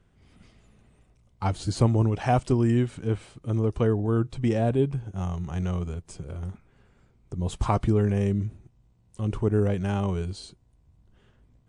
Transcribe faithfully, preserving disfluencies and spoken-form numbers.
Obviously, someone would have to leave if another player were to be added. Um, I know that uh, the most popular name on Twitter right now is